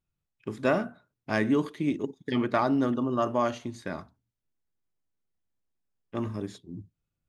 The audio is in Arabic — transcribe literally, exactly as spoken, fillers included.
شُفتها؟ أهي دي أختي أختي كانت بتعاني من ده من أربعة وعشرين ساعة. يا نهار أسود!